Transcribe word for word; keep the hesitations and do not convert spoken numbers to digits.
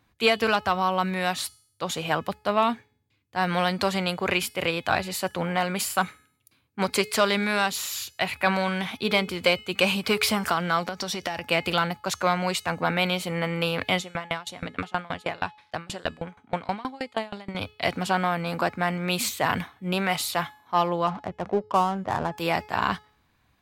tietyllä tavalla myös tosi helpottavaa. Tai mulla oli tosi niin kuin ristiriitaisissa tunnelmissa. Mutta sitten se oli myös ehkä mun identiteettikehityksen kannalta tosi tärkeä tilanne, koska mä muistan, kun mä menin sinne, niin ensimmäinen asia, mitä mä sanoin siellä tämmöiselle mun, mun omahoitajalle, niin että mä sanoin, niin kuin, että mä en missään nimessä halua, että kukaan täällä tietää,